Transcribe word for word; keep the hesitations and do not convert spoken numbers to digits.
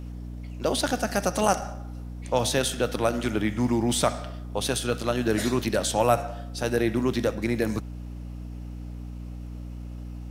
Tidak usah kata-kata telat. Oh saya sudah terlanjur dari dulu rusak. Oh saya sudah terlanjur dari dulu tidak sholat. Saya dari dulu tidak begini dan begini.